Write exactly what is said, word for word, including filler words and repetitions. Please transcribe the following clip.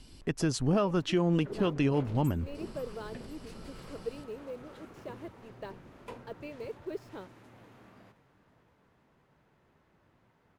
It's as well that you only killed the old woman.